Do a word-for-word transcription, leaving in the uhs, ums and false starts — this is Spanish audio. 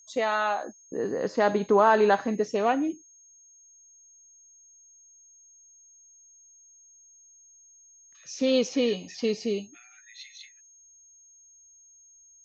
sea, sea habitual y la gente se bañe? Sí, sí, sí, sí.